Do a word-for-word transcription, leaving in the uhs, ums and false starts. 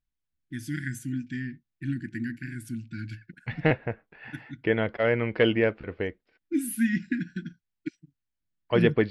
eso resulte en lo que tenga que resultar. Que no acabe nunca el día perfecto. Sí. Oye, pues